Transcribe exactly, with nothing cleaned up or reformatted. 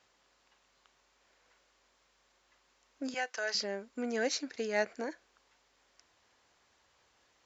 я тоже мне очень приятно